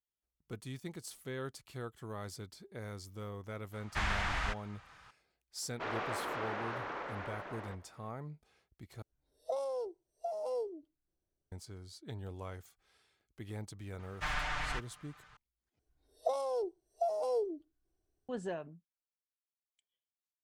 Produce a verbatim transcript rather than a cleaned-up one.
But do you think it's fair to characterize it as though that event in ninety-one sent ripples forward and backward in time? Because experiences in your life began to be unearthed, so to speak? It was a,